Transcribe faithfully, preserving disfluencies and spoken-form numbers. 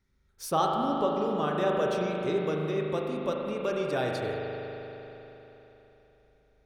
સાતમું પગલું માંડ્યા પછી એ બંને પતિ પત્ની બની જાય છે.